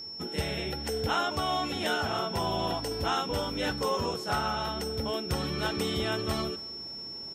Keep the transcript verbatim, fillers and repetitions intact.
Amo mia, amo, amo mia cosa, oh nonna mia, nonna.